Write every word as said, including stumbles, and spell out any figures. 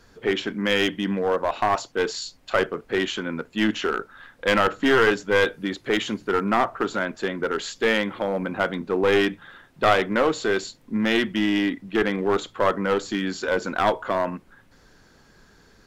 the patient may be more of a hospice type of patient in the future. And our fear is that these patients that are not presenting, that are staying home and having delayed diagnosis, may be getting worse prognoses as an outcome